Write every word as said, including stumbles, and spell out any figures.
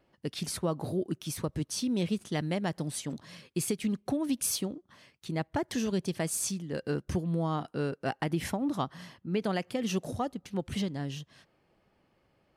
qu'il soit gros ou qu'il soit petit, mérite la même attention. Et c'est une conviction qui n'a pas toujours été facile euh, pour moi euh, à défendre, mais dans laquelle je crois depuis mon plus jeune âge.